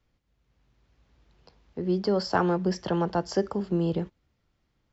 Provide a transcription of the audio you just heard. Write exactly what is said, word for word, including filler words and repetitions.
видео самый быстрый мотоцикл в мире